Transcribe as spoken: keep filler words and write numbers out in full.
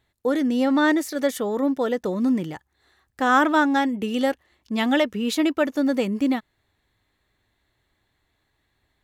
ഒരു നിയമാനുസൃത ഷോറൂം പോലെ തോന്നുന്നില്ല. കാർ വാങ്ങാൻ ഡീലർ ഞങ്ങളെ ഭീഷണിപ്പെടുത്തുന്നതെന്തിനാ?